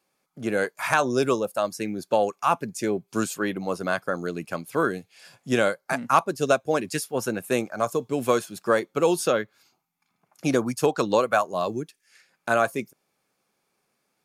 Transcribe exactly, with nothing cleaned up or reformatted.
you know, how little left arm seam was bowled up until Bruce Reid and Wasim Akram really come through. You know, mm. up until that point, it just wasn't a thing. And I thought Bill Vose was great. But also, you know, we talk a lot about Larwood. And I think